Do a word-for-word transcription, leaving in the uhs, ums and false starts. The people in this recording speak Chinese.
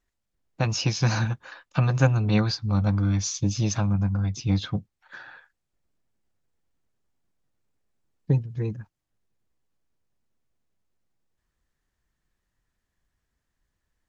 但其实他们真的没有什么那个实际上的那个接触。对的，对的。